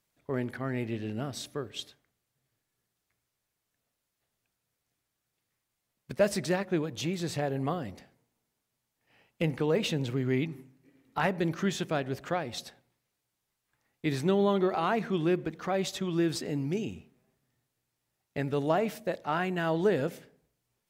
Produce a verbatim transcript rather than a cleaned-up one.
or incarnated in us first. But that's exactly what Jesus had in mind. In Galatians we read, I've been crucified with Christ. It is no longer I who live, but Christ who lives in me. And the life that I now live,